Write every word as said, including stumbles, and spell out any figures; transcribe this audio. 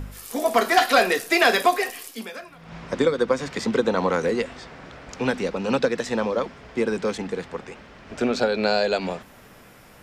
Juego partidas clandestinas de póker y me dan una... A ti lo que te pasa es que siempre te enamoras de ellas. Una tía, cuando nota que te has enamorado, pierde todo su interés por ti. Tú no sabes nada del amor.